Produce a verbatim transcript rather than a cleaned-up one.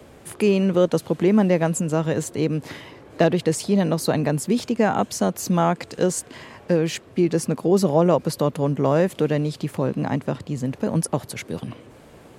gehen wird. Das Problem an der ganzen Sache ist eben, dadurch, dass China noch so ein ganz wichtiger Absatzmarkt ist, äh, spielt es eine große Rolle, ob es dort rund läuft oder nicht. Die Folgen einfach, die sind bei uns auch zu spüren.